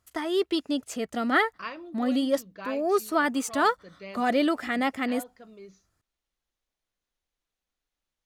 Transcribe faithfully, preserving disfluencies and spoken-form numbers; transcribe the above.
स्थायी पिकनिक क्षेत्रमा मैले यस्तो स्वादिष्ट घरेलु खाना खाने